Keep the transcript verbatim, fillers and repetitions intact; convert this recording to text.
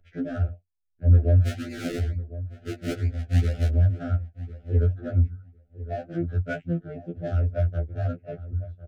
Professional grade supplies that are product experts.